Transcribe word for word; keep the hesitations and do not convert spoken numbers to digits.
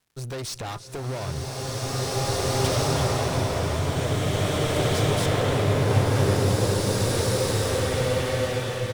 They stopped the run.